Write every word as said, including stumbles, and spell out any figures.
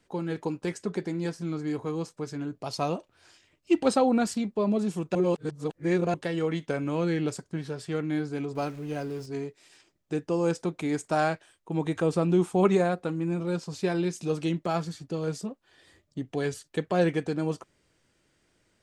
con el contexto que tenías en los videojuegos pues en el pasado. Y pues aún así podemos disfrutarlo de lo que hay ahorita, ¿no? De las actualizaciones, de los Battle Royales, de, de todo esto que está como que causando euforia también en redes sociales, los Game Passes y todo eso. Y pues qué padre que tenemos